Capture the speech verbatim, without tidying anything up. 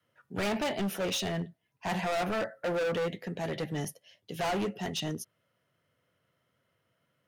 Rampant inflation had however eroded competitiveness, devalued pensions,